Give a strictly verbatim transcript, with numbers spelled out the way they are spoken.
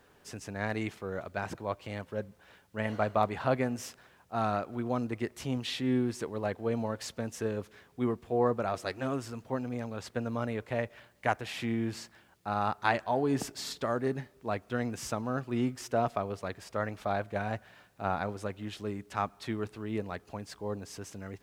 Cincinnati for a basketball camp read, ran by Bobby Huggins. Uh, we wanted to get team shoes that were like way more expensive. We were poor, but I was like, no, this is important to me. I'm going to spend the money, okay? Got the shoes. Uh, I always started, like during the summer league stuff, I was like a starting five guy. Uh, I was like usually top two or three in like points scored and assists and everything.